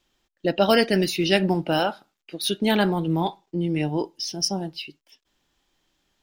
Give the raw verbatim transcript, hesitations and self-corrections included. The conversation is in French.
La parole est à Monsieur Jacques Bompard, pour soutenir l'amendement numéro cinq cent vingt-huit.